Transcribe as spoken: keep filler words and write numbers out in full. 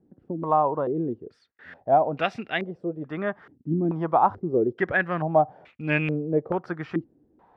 Formular oder ähnliches. Ja, und das sind eigentlich so die Dinge, die man hier beachten soll. Ich gebe einfach nochmal eine, eine kurze Geschichte